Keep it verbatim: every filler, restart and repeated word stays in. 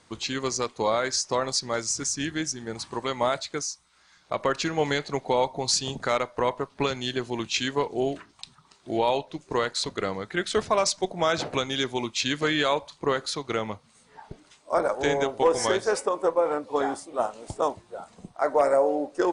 evolutivas atuais tornam-se mais acessíveis e menos problemáticas a partir do momento no qual consiga encara a própria planilha evolutiva ou o autoproexograma. Eu queria que o senhor falasse um pouco mais de planilha evolutiva e autoproexograma. Olha, o, um pouco vocês mais. já estão trabalhando com já. isso lá, não estão? Já. Agora, o que eu